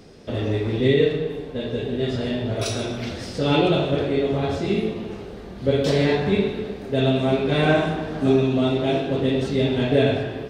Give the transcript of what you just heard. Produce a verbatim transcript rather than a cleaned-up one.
Dan hilir, dan tentunya saya mengharapkan selalulah berinovasi, berkreatif dalam rangka mengembangkan potensi yang ada